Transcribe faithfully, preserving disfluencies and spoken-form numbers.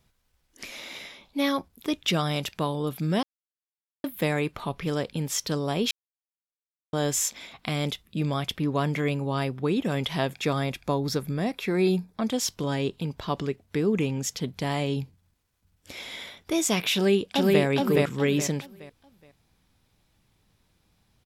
Now, the giant bowl of mirth is a very popular installation, and you might be wondering why we don't have giant bowls of mercury on display in public buildings today. There's actually a very a good very, reason. Very,